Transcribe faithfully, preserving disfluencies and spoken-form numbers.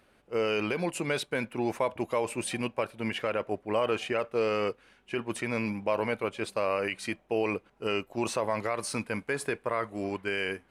Le mulțumesc pentru faptul că au susținut Partidul Mișcarea Populară și iată, cel puțin în barometrul acesta Exit Poll, curs avangard, suntem peste pragul de